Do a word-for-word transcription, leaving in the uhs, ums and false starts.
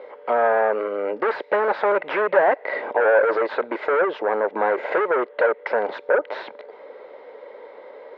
Um, this Panasonic G D A C, or as I said before, is one of my favorite type transports.